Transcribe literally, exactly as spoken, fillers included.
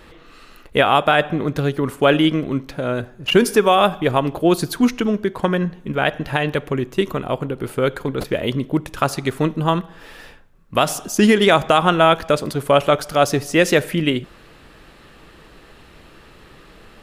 erarbeiten und der Region vorlegen. Und äh, das Schönste war, wir haben große Zustimmung bekommen in weiten Teilen der Politik und auch in der Bevölkerung, dass wir eigentlich eine gute Trasse gefunden haben. Was sicherlich auch daran lag, dass unsere Vorschlagstrasse sehr, sehr viele